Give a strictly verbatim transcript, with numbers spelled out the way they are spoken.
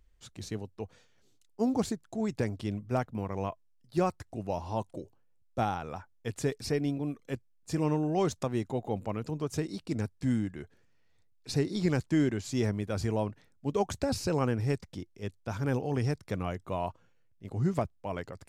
sivuttu. Onko sitten kuitenkin Blackmorella jatkuva haku päällä? Että se, se niin kuin, et sillä on ollut loistavia kokoonpanoja. Tuntuu, että se ei ikinä tyydy. Se ei ikinä tyydy siihen, mitä sillä on. Mutta onko tässä sellainen hetki, että hänellä oli hetken aikaa niin kuin hyvät palikat